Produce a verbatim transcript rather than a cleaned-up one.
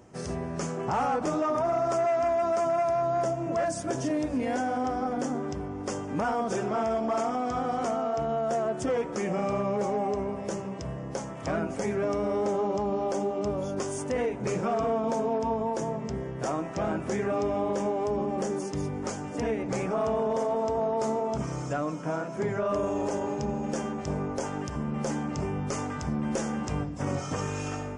I belong West Virginia, Mountain Mama, take me home. Country roads, take me home. Down country roads, take me home. Down country roads.